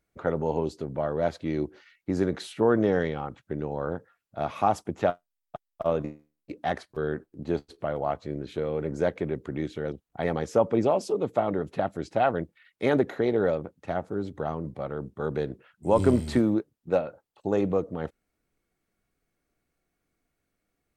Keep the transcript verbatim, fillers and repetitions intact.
incredible host of Bar Rescue. He's an extraordinary entrepreneur, a hospitality expert just by watching the show, an executive producer as I am myself, but he's also the founder of Taffer's Tavern and the creator of Taffer's Brown Butter Bourbon. Welcome mm. to the Playbook, my friend.